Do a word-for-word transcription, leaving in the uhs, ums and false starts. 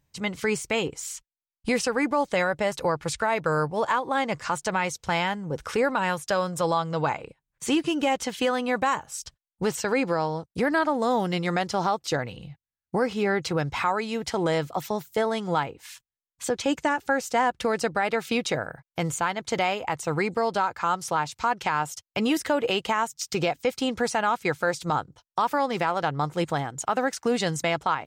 free space. Your Cerebral therapist or prescriber will outline a customized plan with clear milestones along the way, so you can get to feeling your best. With Cerebral, you're not alone in your mental health journey. We're here to empower you to live a fulfilling life. So take that first step towards a brighter future and sign up today at Cerebral.com slash podcast and use code ACAST to get fifteen percent off your first month. Offer only valid on monthly plans. Other exclusions may apply.